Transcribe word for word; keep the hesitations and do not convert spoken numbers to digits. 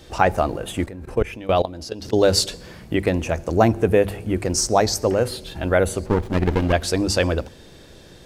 Python list. You can push new elements into the list. You can check the length of it. You can slice the list, and Redis supports negative indexing the same way that